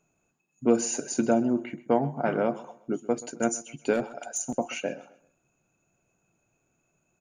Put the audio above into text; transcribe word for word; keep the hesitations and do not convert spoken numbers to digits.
Bosse, ce dernier occupant alors le poste d'instituteur à Saint-Porchaire.